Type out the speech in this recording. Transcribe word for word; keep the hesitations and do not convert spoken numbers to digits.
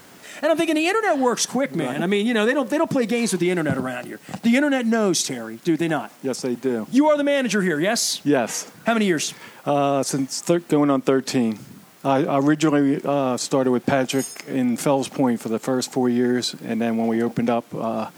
And I'm thinking the internet works quick, man. Right. I mean, you know, they don't they don't play games with the internet around here. The internet knows, Terry, do they not? Yes, they do. You are the manager here, yes? Yes. How many years? Uh, since thir- going on thirteen. I originally uh, started with Patrick in Fells Point for the first four years, and then when we opened up uh,